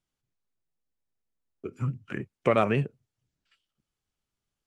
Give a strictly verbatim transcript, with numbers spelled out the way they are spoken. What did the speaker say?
Para mí.